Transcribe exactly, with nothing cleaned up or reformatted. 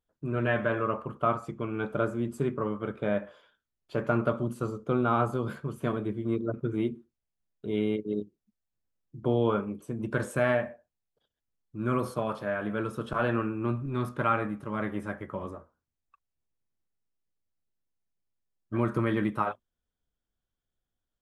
non è bello rapportarsi con trasvizzeri proprio perché c'è tanta puzza sotto il naso, possiamo definirla così, e boh, se- di per sé non lo so, cioè a livello sociale non, non- non sperare di trovare chissà che cosa. È molto meglio l'Italia.